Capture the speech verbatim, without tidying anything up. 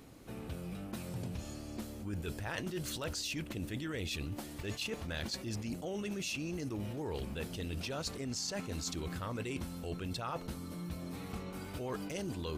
With the patented Flex Chute configuration, the ChipMax is the only machine in the world that can adjust in seconds to accommodate open top or end load